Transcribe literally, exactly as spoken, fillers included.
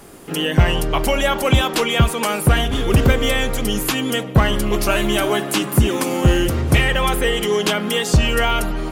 Me high, a poly, a poly, a poly, and some man sign. Would you pay me to me, see me quine? Would try me a wet titty, oh, eh. Never was a do, you me a shira.